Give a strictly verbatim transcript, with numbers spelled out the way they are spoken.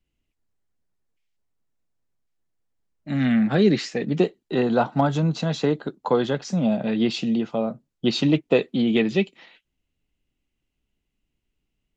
Hmm, hayır işte bir de e, lahmacunun içine şey k- koyacaksın ya, e, yeşilliği falan. Yeşillik de iyi gelecek.